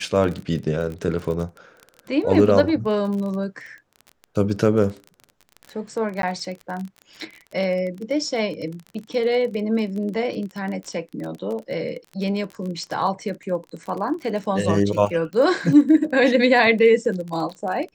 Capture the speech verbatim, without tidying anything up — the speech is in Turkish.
bağlamışlar gibiydi yani telefona. Değil mi? Alır Bu da bir almaz. bağımlılık. Tabii tabii. Çok zor gerçekten. Ee, bir de şey bir kere benim evimde internet çekmiyordu. Ee, yeni yapılmıştı, altyapı yoktu falan. Telefon zor Eyvah. çekiyordu. Öyle bir yerde yaşadım altı ay.